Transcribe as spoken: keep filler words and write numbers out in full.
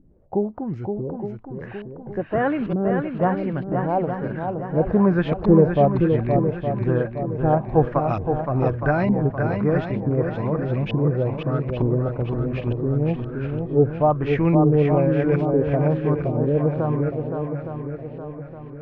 קורקום זה קורקום, ספר לי, ספר לי, גש עם הקהל. נתחיל מזה שכולה פעם בשבילי, זה הופעה. אני עדיין מתרגש, זה לא שלי זה המשנה, כשאני לקבל משלטים, הופעה בשון אלף חמש מאות, אני אוהב אותם.